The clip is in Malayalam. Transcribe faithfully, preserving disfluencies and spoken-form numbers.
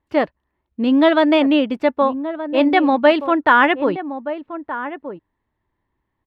മിസ്റ്റർ, നിങ്ങൾ വന്ന് എന്നെ ഇടിച്ചപ്പോ എന്റെ മൊബൈൽ ഫോൺ താഴെ പോയി. മൊബൈൽ ഫോൺ താഴെ പോയി